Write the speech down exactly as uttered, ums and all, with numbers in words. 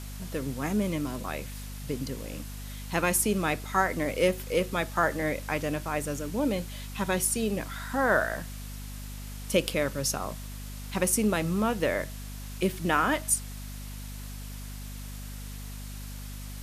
have the women in my life been doing? Have I seen my partner, if if my partner identifies as a woman, have I seen her take care of herself? Have I seen my mother? If not,